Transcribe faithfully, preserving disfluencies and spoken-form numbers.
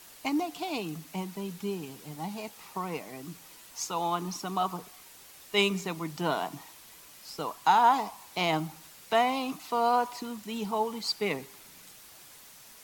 And they came, and they did, and I had prayer and so on, and some other things that were done. So I am thankful to the Holy Spirit